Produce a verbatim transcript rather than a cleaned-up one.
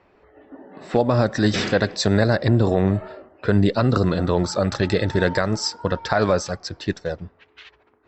Vorbehaltlich redaktioneller Änderungen können die anderen Änderungsanträge entweder ganz oder teilweise akzeptiert werden.